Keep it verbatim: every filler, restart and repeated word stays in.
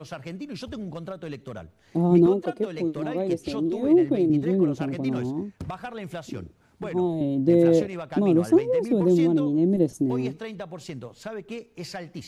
los argentinos, yo tengo un contrato electoral. Oh, Mi no, contrato electoral que yo tuve en el veintitrés con los argentinos es bajar la inflación. Bueno, la inflación iba camino al veinte mil por ciento, hoy es treinta por ciento. ¿Sabe qué? Es altísimo.